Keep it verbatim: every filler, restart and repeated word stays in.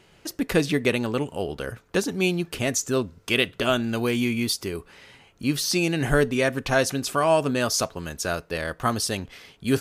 Just because you're getting a little older doesn't mean you can't still get it done the way you used to. You've seen and heard the advertisements for all the male supplements out there promising youthful